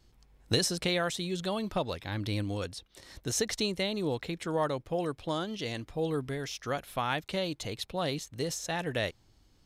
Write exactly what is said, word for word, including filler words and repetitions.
This is K R C U's Going Public. I'm Dan Woods. The sixteenth Annual Cape Girardeau Polar Plunge and Polar Bear Strut five K takes place this Saturday.